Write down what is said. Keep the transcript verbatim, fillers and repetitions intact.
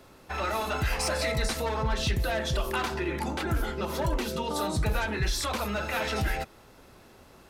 Порода. Соседи с форума считают, что ад перекуплен, но флоу не сдулся, он с годами лишь соком накачан.